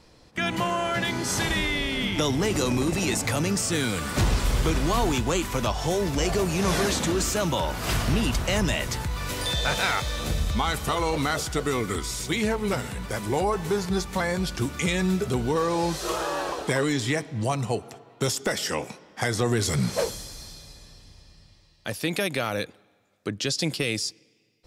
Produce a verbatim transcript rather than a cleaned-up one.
Good morning, City! The Lego Movie is coming soon. But while we wait for the whole Lego universe to assemble, meet Emmett. My fellow master builders, we have learned that Lord Business plans to end the world. There is yet one hope. The special has arisen. I think I got it, but just in case,